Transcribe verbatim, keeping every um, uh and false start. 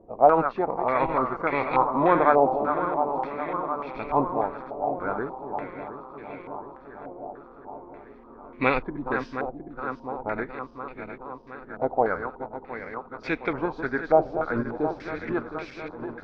Ralentir, alors, enfin, je vais faire un, un moins de ralenti. À trente-trois. Regardez. Maintenant, à toute vitesse. Regardez. Incroyable. Cet objet se déplace à une vitesse